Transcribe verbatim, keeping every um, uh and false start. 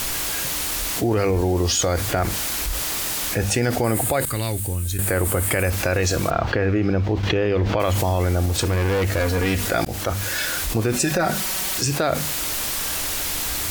urheiluruudussa, että, että siinä kun on niin paikka laukoon, niin sitten ei rupea kädet tärisemään. Okei, viimeinen putti ei ollut paras mahdollinen, mutta se meni reikään ja se riittää. Mutta, mutta että sitä, sitä